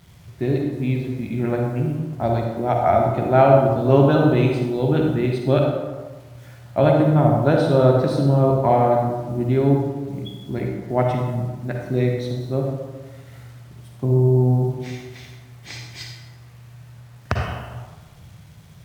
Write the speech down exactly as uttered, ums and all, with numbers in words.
The, these, you're like me. I like loud, I like it loud with a little bit of bass, a little bit of bass, but I like it now. Let's uh, test them out on video, like watching Netflix and stuff. Let's go.